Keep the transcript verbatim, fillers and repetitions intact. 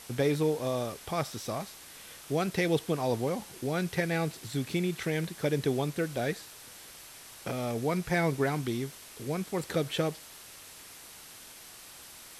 the basil uh, pasta sauce, one tablespoon olive oil, one ten ounce zucchini trimmed, cut into one third dice, uh, one pound ground beef, one fourth cup chopped